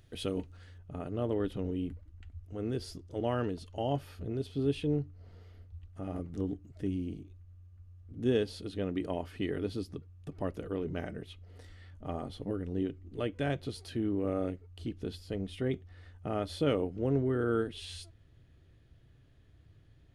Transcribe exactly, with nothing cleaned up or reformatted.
So uh, in other words, when we when this alarm is off in this position, uh, the the this is going to be off here. This is the, the part that really matters. Uh, so we're going to leave it like that just to uh, keep this thing straight. Uh, so when we're